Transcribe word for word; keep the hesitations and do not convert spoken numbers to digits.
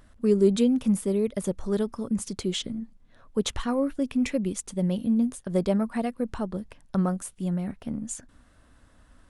Religion considered as a political institution, which powerfully contributes to the maintenance of the democratic republic amongst the Americans.